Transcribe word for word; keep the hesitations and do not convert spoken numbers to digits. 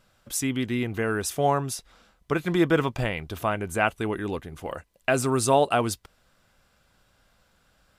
C B D in various forms, but it can be a bit of a pain to find exactly what you're looking for. As a result, I was